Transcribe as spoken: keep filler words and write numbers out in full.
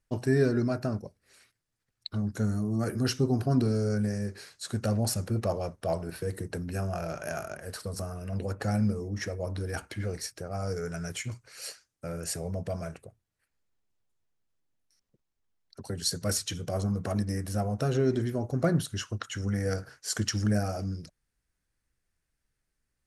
santé euh, le matin, quoi. Donc, euh, ouais, moi, je peux comprendre euh, les- ce que tu avances un peu par, par le fait que tu aimes bien euh, euh, être dans un endroit calme où tu vas avoir de l'air pur, et cetera, euh, la nature. Euh, c'est vraiment pas mal, quoi. Après, je sais pas si tu veux, par exemple, me parler des, des avantages de vivre en campagne, parce que je crois que tu voulais, euh, c'est ce que tu voulais euh,